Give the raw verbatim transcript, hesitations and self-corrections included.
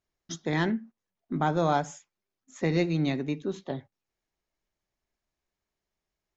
ostean, badoaz, zereginak dituzte.